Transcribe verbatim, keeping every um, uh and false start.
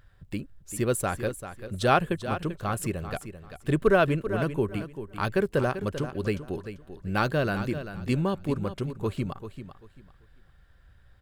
ஸ்பிதி, சிவசாகர், ஜார்ஹட் மற்றும் காசிரங்கா, திரிபுராவின் உனகோடி, அகர்தலா மற்றும் உதய்பூர், நாகாலாந்தின் திம்மாப்பூர் மற்றும் கொஹிமா.